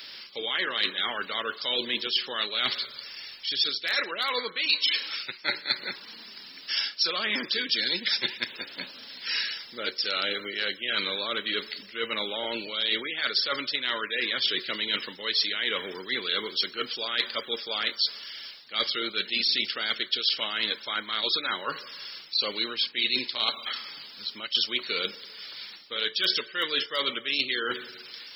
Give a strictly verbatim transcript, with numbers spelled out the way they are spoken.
Hawaii right now. Our daughter called me just before I left. She says, Dad, we're out on the beach. I said, I am too, Jenny. But, uh, we, again, a lot of you have driven a long way. We had a seventeen-hour day yesterday coming in from Boise, Idaho, where we live. It was a good flight, couple of flights. Got through the D C traffic just fine at five miles an hour. So we were speeding top as much as we could. But it's just a privilege, brother, to be here.